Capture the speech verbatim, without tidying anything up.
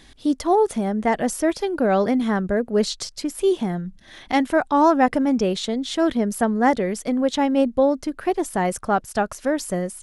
He told him that a certain girl in Hamburg wished to see him, and for all recommendation showed him some letters in which I made bold to criticize Klopstock's verses.